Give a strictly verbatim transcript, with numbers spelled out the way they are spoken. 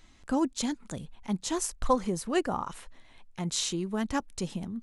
Go gently and just pull his wig off." And she went up to him